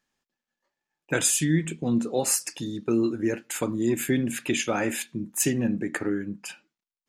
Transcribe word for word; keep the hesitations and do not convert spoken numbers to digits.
Der Süd- und Ostgiebel wird von je fünf geschweiften Zinnen bekrönt.